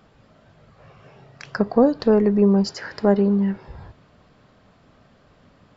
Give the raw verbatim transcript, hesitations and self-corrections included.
какое твое любимое стихотворение